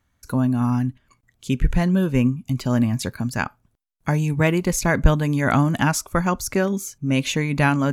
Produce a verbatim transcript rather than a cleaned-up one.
going on. Keep your pen moving until an answer comes out. Are you ready to start building your own Ask for Help skills? Make sure you download